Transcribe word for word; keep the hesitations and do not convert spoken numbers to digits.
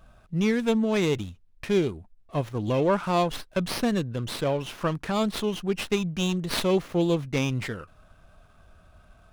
Near the moiety, too, of the lower house absented themselves from councils which they deemed so full of danger.